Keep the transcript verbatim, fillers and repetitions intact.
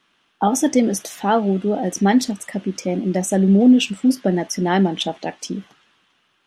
Außerdem ist Fahrudur als Mannschaftskapitän in der salomonischen Fußballnationalmannschaft aktiv.